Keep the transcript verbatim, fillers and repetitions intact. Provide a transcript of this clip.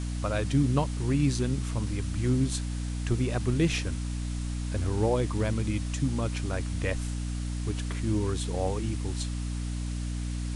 but I do not reason from the abuse to the abolition, an heroic remedy too much like death, which cures all evils.